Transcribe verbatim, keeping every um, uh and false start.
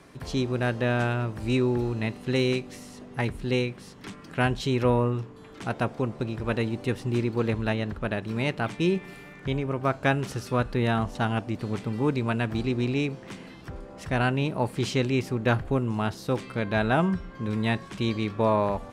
Ichi pun ada, View, Netflix, iFlix, Crunchyroll, ataupun pergi kepada YouTube sendiri boleh melayan kepada anime. Tapi ini merupakan sesuatu yang sangat ditunggu-tunggu, di mana Bilibili sekarang ni officially sudah pun masuk ke dalam dunia T V Box.